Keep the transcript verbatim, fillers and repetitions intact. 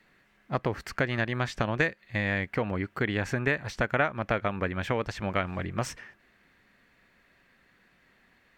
あとふつかになりましたので、えー、今日もゆっくり休んで明日からまた頑張りましょう。私も頑張ります。